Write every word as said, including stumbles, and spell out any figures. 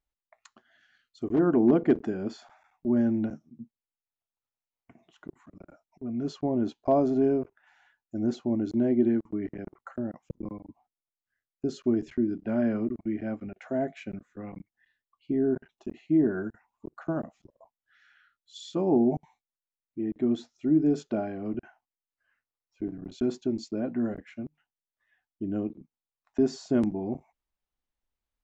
So if we were to look at this, when, let's go for that, when this one is positive and this one is negative, we have current flow this way through the diode. We have an attraction from here to here for current flow. So it goes through this diode, through the resistance that direction. You know, this symbol